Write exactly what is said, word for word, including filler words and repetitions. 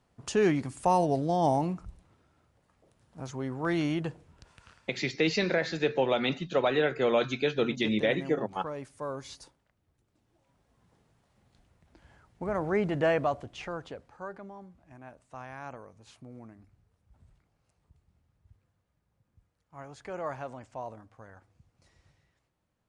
two, you can follow along as we read. Existeixen restes de poblament i troballes arqueològiques d'origen ibèric i romà. We're going to read today about the church at Pergamum and at Thyatira this morning. All right, let's go to our Heavenly Father in prayer.